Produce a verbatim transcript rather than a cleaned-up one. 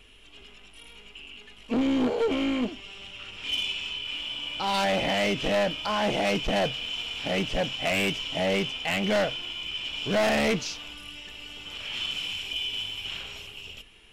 I hate him! I hate him! Hate him! Hate! Hate! Anger! Rage!